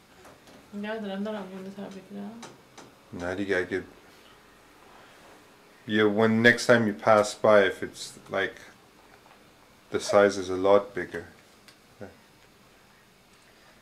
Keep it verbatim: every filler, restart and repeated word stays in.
Ja, daran daran bundeshaber. Now you gotta get. Yeah, when next time you pass by, if it's like the size is a lot bigger.